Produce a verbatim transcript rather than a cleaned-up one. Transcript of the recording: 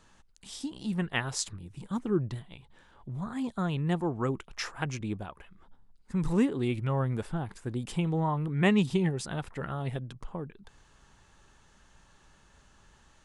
He even asked me the other day why I never wrote a tragedy about him, completely ignoring the fact that he came along many years after I had departed.